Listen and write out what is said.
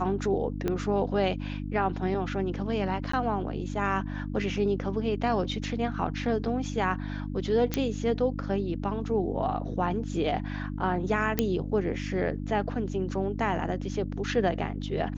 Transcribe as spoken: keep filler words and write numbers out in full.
帮助。比如说我会让朋友说你可不可以来看望我一下，或者是你可不可以带我去吃点好吃的东西啊，我觉得这些都可以帮助我缓解啊、呃、压力或者是在困境中带来的这些不适的感觉。